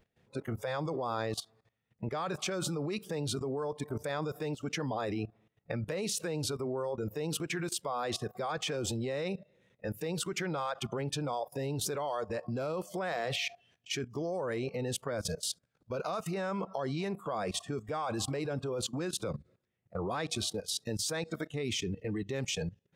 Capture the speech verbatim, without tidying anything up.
to confound the wise. And God hath chosen the weak things of the world to confound the things which are mighty, and base things of the world and things which are despised hath God chosen, yea, and things which are not, to bring to naught things that are, that no flesh should glory in his presence. But of him are ye in Christ, who of God is made unto us wisdom, and righteousness, and sanctification, and redemption,